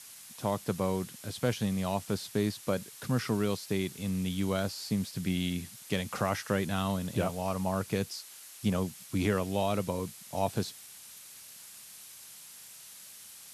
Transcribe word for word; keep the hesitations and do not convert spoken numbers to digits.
talked about, especially in the office space, but commercial real estate in the U S seems to be getting crushed right now in, in yeah. a lot of markets. You know, we hear a lot about office